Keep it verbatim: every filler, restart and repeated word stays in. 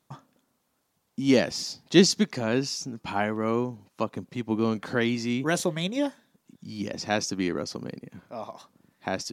Yes, just because the pyro, fucking people going crazy. WrestleMania? Yes, has to be a WrestleMania. Oh. Has to